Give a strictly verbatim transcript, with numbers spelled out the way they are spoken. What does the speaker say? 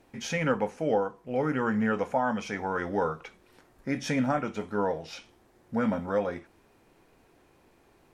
He'd seen her before, loitering near the pharmacy where he worked. He'd seen hundreds of girls, women really,